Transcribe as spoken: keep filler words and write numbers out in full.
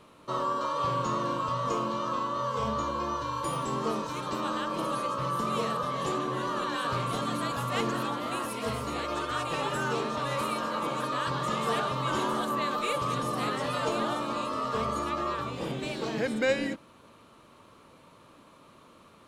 Remeiro.